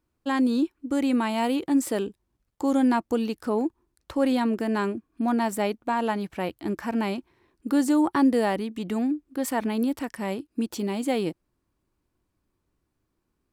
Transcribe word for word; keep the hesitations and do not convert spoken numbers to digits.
केरालानि बोरिमायारि ओनसोल करुणापल्लीखौ थ'रियाम गोनां म'नाजाइट बालानिफ्राय ओंखारनाय गोजौ आन्दोआरि बिदुं गोसारनायनि थाखाय मिथिनाय जायो।